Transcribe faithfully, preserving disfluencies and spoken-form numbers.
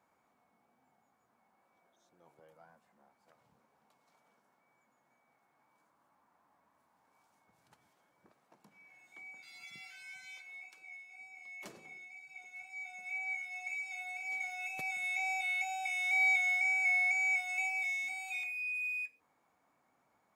It's not very loud from outside.